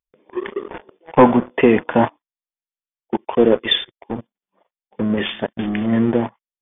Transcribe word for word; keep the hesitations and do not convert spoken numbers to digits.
nko guteka, gukora isuku, kumesa imyenda